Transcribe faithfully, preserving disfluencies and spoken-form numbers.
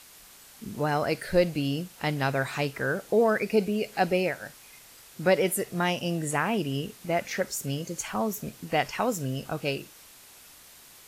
Well, it could be another hiker, or it could be a bear. But it's my anxiety that trips me to tells me that tells me, okay,